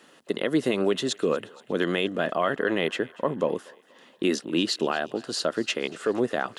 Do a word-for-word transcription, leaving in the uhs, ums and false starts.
then everything which is good, whether made by art or nature, or both, is least liable to suffer change from without,